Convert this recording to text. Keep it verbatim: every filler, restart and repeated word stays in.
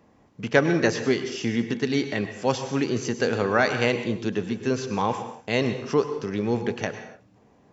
Becoming desperate, she repeatedly and forcefully inserted her right hand into the victim's mouth and throat to remove the cap.